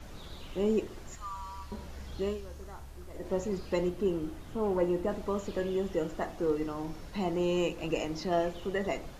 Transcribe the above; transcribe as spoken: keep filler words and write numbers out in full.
then you, so then you will turn out that the person is panicking. So when you tell people certain news, they'll start to you know panic and get anxious. So that's like